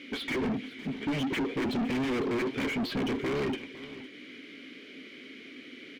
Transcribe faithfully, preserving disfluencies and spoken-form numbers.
Excuse me, please report an annual Old-Fashioned Santa parade.